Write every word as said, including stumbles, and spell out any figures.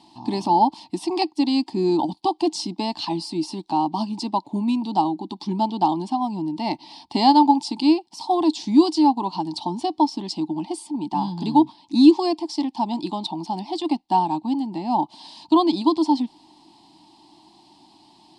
그래서 승객들이 그 어떻게 집에 갈 수 있을까 막 이제 막 고민도 나오고 또 불만도 나오는 상황이었는데 대한항공 측이 서울의 주요 지역으로 가는 전세 버스를 제공을 했습니다. 음. 그리고 이후에 택시를 타면 이건 정산을 해주겠다라고 했는데요. 그런데 이것도 사실